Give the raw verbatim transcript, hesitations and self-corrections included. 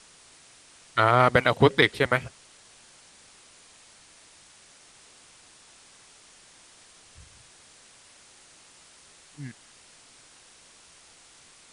อ่าเป็นอะคูสติกใช่ไหมอืม